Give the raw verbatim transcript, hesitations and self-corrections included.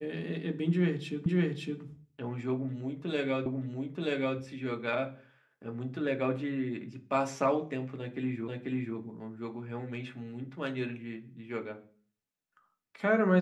É, é bem divertido, divertido. É um jogo muito legal, muito legal de se jogar. É muito legal de, de passar o tempo naquele jogo, naquele jogo. É um jogo realmente muito maneiro de, de jogar. Cara, mas